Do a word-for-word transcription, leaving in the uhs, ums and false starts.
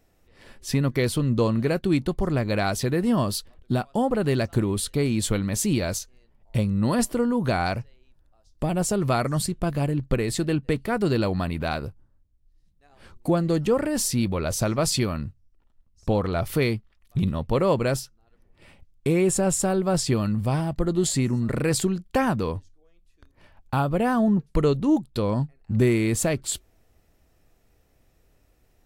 sino que es un don gratuito por la gracia de Dios, la obra de la cruz que hizo el Mesías, en nuestro lugar, para salvarnos y pagar el precio del pecado de la humanidad. Cuando yo recibo la salvación por la fe y no por obras, esa salvación va a producir un resultado. Habrá un producto de esa experiencia